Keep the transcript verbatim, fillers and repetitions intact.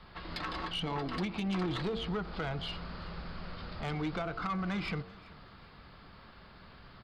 So we can use this rip fence, and we've got a combination